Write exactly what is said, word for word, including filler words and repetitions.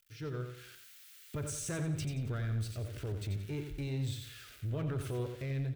sugar, but seventeen grams of protein. It is wonderful, and